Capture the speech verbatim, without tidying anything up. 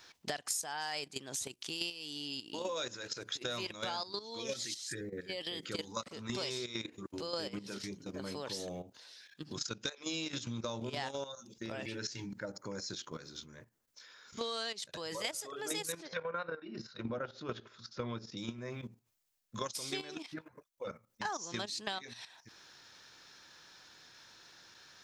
Darkseid e não sei o quê, e pois, essa questão, vir não é? Para a luz, ter, ter, aquele ter lado que, negro, pois, tem muito a ver também com o satanismo de algum yeah, modo, tem pois. a ver assim um bocado com essas coisas, não é? Pois, pois, embora, essa, mas nem, essa... nem percebam nada disso, embora as pessoas que são assim nem gostam Sim. mesmo do filme. Algumas não.